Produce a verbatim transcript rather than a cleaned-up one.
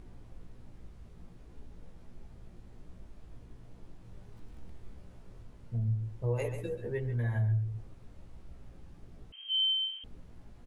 هو ايه الفرق بين